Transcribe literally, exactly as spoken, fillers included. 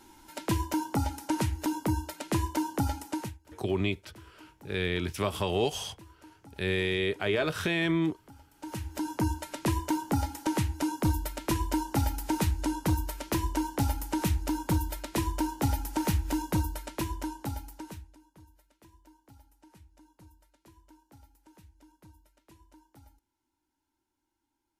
עקרונית לטווח ארוך. היה לכם